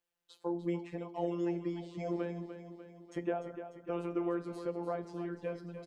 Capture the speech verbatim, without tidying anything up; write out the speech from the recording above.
For we can only be human together. Those are the words of civil rights leader Desmond